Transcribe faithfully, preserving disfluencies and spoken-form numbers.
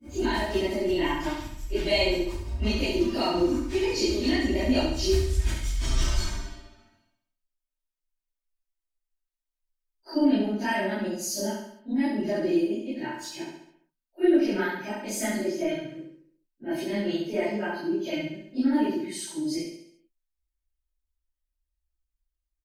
Ti macchina terminata. Ebbene, mettetevi comodi e leggetevi la tira di oggi. Come montare una mensola, una guida breve e pratica. Quello che manca è sempre il tempo, ma finalmente è arrivato il weekend e non avete più scuse.